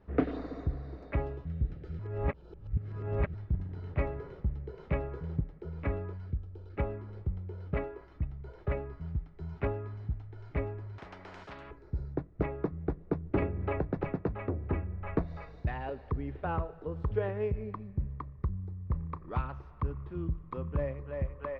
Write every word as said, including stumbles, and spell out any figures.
We felt the strain, Rasta to the blade, blade, blade.